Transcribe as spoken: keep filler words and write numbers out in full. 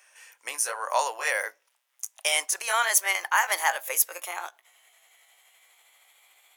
means that we're all aware. And to be honest, man, I haven't had a Facebook account